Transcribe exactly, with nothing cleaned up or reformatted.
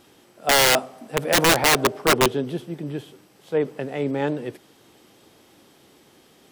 uh, have ever had the privilege, and just you can just say an amen if